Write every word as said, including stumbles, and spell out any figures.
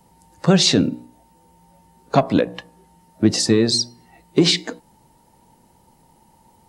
Persian couplet which says, Ishq